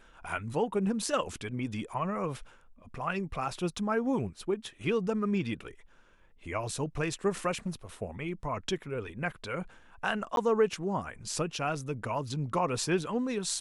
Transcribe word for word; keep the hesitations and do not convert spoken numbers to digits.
and Vulcan himself did me the honor of applying plasters to my wounds, which healed them immediately. He also placed refreshments before me, particularly nectar, and other rich wines, such as the gods and goddesses only